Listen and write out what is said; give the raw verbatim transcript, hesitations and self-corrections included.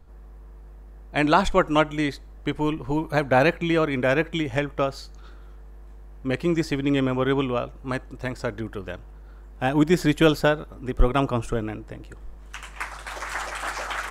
And last but not least, people who have directly or indirectly helped us making this evening a memorable one, my thanks are due to them. Uh, with this ritual, sir, the program comes to an end. Thank you.